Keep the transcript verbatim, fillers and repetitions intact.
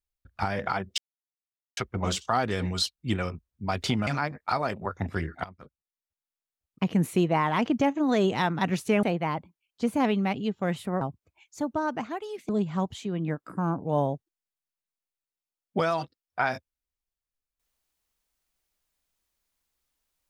I, I took the most pride in was, you know, my team. And I, I like working for your company. I can see that. I could definitely um, understand say that just having met you for a short while. So Bob, how do you feel it helps you in your current role? Well, I,